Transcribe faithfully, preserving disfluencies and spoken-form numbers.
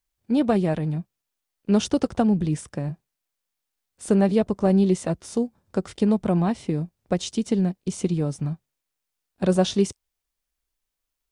Не боярыню, но что-то к тому близкое. Сыновья поклонились отцу, как в кино про мафию, почтительно и серьезно. Разошлись